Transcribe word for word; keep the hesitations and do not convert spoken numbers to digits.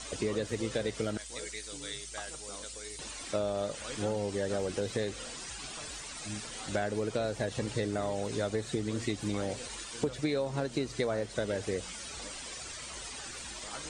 है, जैसे कि करिकुलम एक्टिविटीज़ हो गई, बैट बॉल का कोई आ, वो हो गया, क्या बोलते हैं उसे, बैट बॉल का सेशन खेलना हो या फिर स्विमिंग सीखनी हो, कुछ भी हो, हर चीज़ के बाद एक्स्ट्रा पैसे।